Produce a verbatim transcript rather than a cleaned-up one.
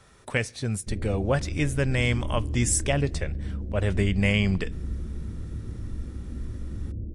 questions to go. What is the name of the skeleton? What have they named